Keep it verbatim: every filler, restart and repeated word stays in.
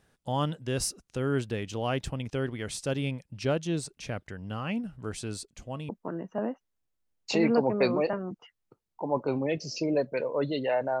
On this Thursday, July twenty-third, we are studying Judges chapter nine, verses twenty. ¿Sabes? Sí, como que, muy, como que es muy accesible, pero oye, ya nada